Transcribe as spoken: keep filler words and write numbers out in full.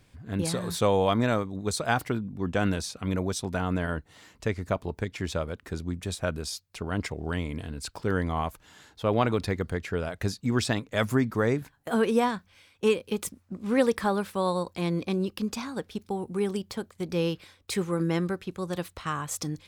And yeah. so, so I'm going to whistle, after we're done this, I'm going to whistle down there, take a couple of pictures of it, because we've just had this torrential rain and it's clearing off. So I want to go take a picture of that, because you were saying every grave? Oh, yeah. It, it's really colorful, and, and you can tell that people really took the day to remember people that have passed, and